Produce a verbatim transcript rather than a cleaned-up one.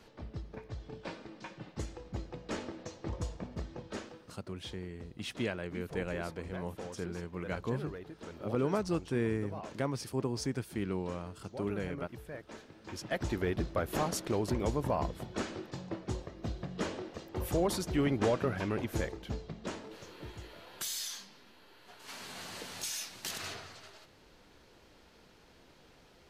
חתול שהשפיע עליי ביותר היה בהמות אצל בולגקוב, אבל לעומת זאת, גם בספרות הרוסית אפילו, החתול is activated by fast closing of a valve. Forces during water hammer effect.